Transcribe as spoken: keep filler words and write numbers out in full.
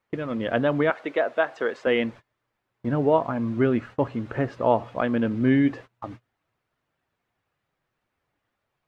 on you. And then we have to get better at saying, you know what, I'm really fucking pissed off. I'm in a mood. I'm